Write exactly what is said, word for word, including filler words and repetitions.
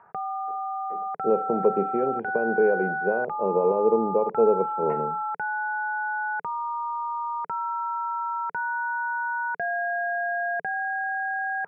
Les competicions es van realitzar al Velòdrom d'Horta de Barcelona.